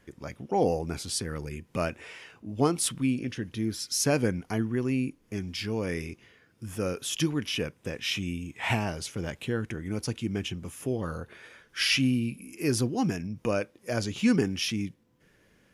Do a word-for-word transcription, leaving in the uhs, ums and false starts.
like role necessarily. But once we introduce Seven, I really enjoy the stewardship that she has for that character. You know, it's like you mentioned before, she is a woman, but as a human, she